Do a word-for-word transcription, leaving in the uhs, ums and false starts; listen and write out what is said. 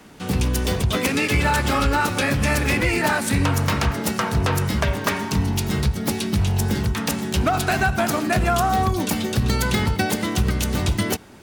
Porque mi vida yo la aprendí a vivir así. No te da perdón de Dios.